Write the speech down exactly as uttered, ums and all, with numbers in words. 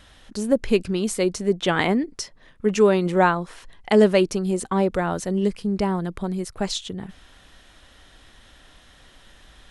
"Does the pygmy say to the giant?" rejoined Ralph, elevating his eyebrows and looking down upon his questioner.